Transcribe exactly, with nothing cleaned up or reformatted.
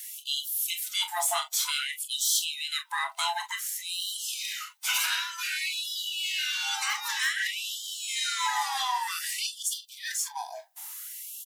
a fifty percent chance is shooting a Batman with a free. Is it possible?